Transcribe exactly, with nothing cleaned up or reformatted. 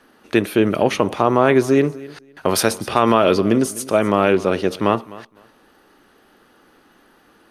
den Film auch schon ein paar Mal gesehen. Aber was heißt ein paar Mal? Also mindestens dreimal, sage ich jetzt mal.